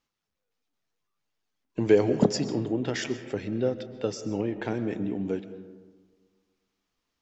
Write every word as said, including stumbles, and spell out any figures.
Wer hochzieht und runterschluckt, verhindert, dass neue Keime in die Umwelt gelangen.